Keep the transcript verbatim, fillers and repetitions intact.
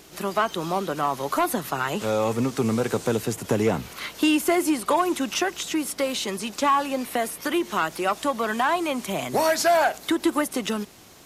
Trovato un mondo nuovo, cosa fai? Uh, ho venuto in America per la festa italiana. He says he's going to Church Street Station's Italian Fest three party, October ninth and tenth. Why is that? Tutte queste giornate.